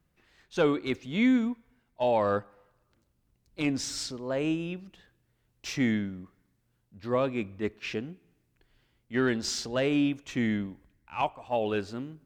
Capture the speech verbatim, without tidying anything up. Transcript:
So if you are enslaved to drug addiction, you're enslaved to alcoholism,